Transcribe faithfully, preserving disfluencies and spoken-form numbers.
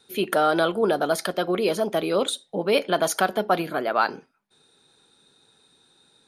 fica en alguna de les categories anteriors o bé la descarta per irrellevant.